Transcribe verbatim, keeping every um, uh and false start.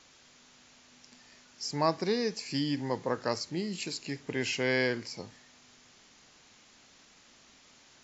Смотреть фильмы про космических пришельцев.